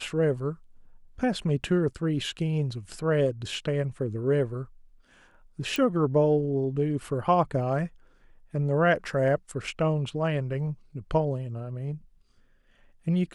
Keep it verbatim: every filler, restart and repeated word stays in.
river. Pass me two or three skeins of thread to stand for the river. The sugar bowl will do for Hawkeye, and the rat trap for Stone's Landing, Napoleon, I mean. And you